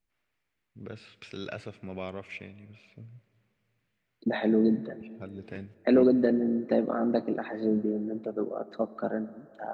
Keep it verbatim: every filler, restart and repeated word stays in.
بس بس للأسف ما بعرفش يعني، بس ده حلو جدا. مش حل تاني. حلو مم. جدا ان انت يبقى عندك الاحاسيس دي، ان انت تبقى تفكر ان